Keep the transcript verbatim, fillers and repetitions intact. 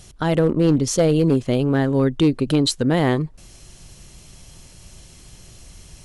I don't mean to say anything, my Lord Duke, against the man.